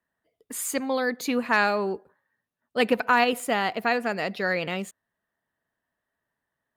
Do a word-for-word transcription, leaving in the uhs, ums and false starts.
Similar to how like, if I said if I was on that jury and I